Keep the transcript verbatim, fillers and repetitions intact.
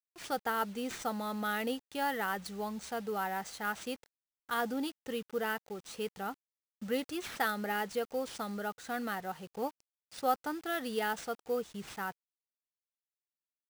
शताब्दीसम्म माणिक्य राजवंशद्वारा शासित आधुनिक त्रिपुराको क्षेत्र ब्रिटिस साम्राज्यको संरक्षणमा रहेको स्वतन्त्र रियासतको हिस्सा